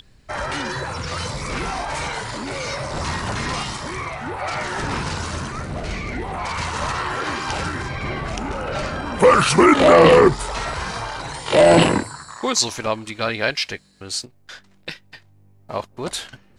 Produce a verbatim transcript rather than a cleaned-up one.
Verschwindet! Cool, so viel haben die gar nicht einstecken müssen. Auch gut.